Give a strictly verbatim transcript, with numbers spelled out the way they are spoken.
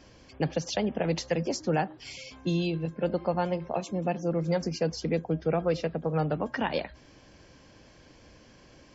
na przestrzeni prawie czterdziestu lat i wyprodukowanych w ośmiu bardzo różniących się od siebie kulturowo i światopoglądowo krajach.